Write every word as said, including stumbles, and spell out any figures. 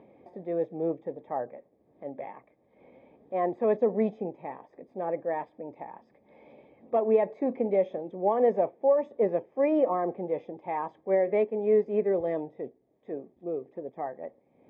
to do is move to the target and back. And so it's a reaching task. It's not a grasping task. But we have two conditions. One is a force is a free arm condition task where they can use either limb to, to move to the target.